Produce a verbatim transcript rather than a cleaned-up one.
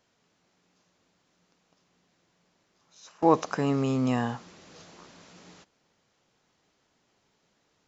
сфоткай меня